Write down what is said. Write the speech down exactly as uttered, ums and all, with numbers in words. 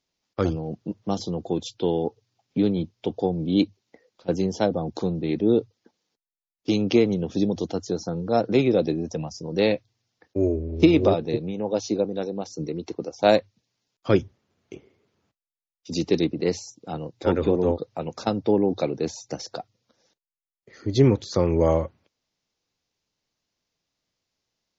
はい、あの、増野コーチとユニットコンビ、歌人裁判を組んでいるピン芸人の藤本達也さんがレギュラーで出てますので、TVer で見逃しが見られますんで見てください。はい。フジテレビです。あの、東京ローカル、あの、関東ローカルです、確か。藤本さんは、